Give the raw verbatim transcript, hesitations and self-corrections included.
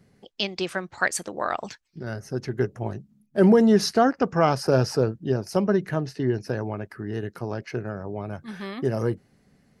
in different parts of the world. That's such a good point. And when you start the process of, you know, somebody comes to you and say, I want to create a collection, or I want to, mm-hmm. you know,